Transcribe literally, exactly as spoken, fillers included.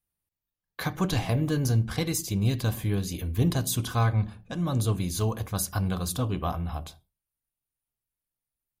Kaputte Hemden sind prädestiniert dafür, sie im Winter zu tragen, wenn man sowieso etwas anderes darüber anhat.